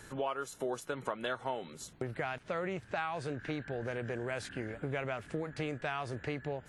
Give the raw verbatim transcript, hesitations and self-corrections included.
Waters forced them from their homes. We've got thirty thousand people that have been rescued. We've got about fourteen thousand people